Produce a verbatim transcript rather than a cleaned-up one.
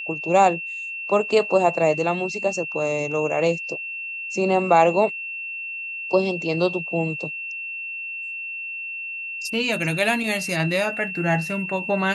cultural, porque pues a través de la música se puede lograr esto. Sin embargo, pues entiendo tu punto. Sí, yo creo que la universidad debe aperturarse un poco más